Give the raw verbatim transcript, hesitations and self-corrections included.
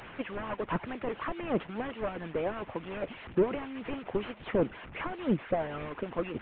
좋아하고 다큐멘터리 삼 일 정말 좋아하는데요. 거기에 노량진 고시촌 편이 있어요. 그럼 거기